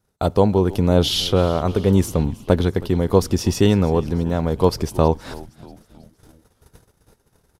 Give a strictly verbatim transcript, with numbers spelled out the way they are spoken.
А Том был таки наш антагонистом, так же, как и Маяковский с Есениным. Вот для меня Маяковский стал